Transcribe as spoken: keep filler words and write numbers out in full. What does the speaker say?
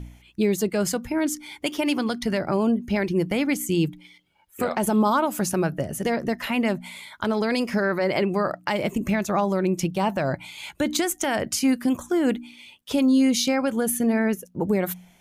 years ago. So parents, they can't even look to their own parenting that they received for, yeah. as a model for some of this. They're they're kind of on a learning curve, and, and we're I, I think parents are all learning together. But just uh, to conclude, can you share with listeners where to